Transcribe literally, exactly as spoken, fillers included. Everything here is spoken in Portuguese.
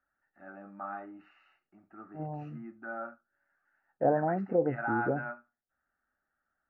Ela é mais introvertida. Ela, ela não é introvertida.